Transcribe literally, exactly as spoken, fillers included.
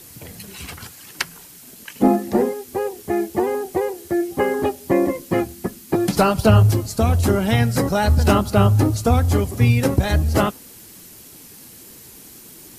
Stomp, stomp, start your hands a clap. Stomp, stomp, start your feet a pat. Stomp.